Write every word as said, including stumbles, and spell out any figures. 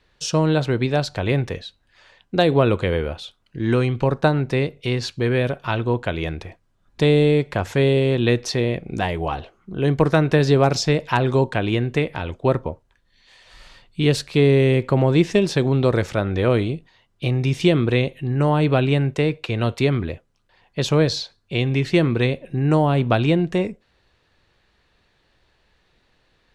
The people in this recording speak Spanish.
son las bebidas calientes. Da igual lo que bebas. Lo importante es beber algo caliente. Té, café, leche, da igual. Lo importante es llevarse algo caliente al cuerpo. Y es que, como dice el segundo refrán de hoy, en diciembre no hay valiente que no tiemble. Eso es, en diciembre no hay valiente